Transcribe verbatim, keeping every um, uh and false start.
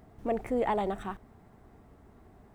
มันคืออะไรนะคะ